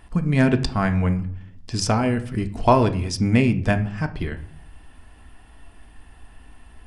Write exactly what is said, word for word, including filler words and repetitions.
Point me out a time when desire for equality has made them happier.